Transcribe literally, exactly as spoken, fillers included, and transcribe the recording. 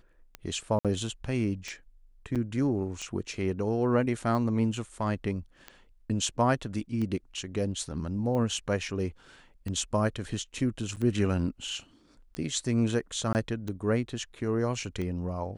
His father's page, two duels which he had already found the means of fighting, in spite of the edicts against them, and more especially in spite of his tutor's vigilance. These things excited the greatest curiosity in Raoul.